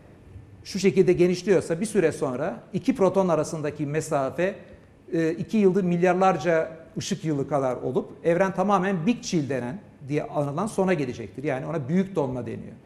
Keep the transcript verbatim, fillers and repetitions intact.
şu şekilde genişliyorsa bir süre sonra iki proton arasındaki mesafe iki yılda milyarlarca ışık yılı kadar olup evren tamamen Big Chill denen diye anılan sona gelecektir. Yani ona büyük donma deniyor.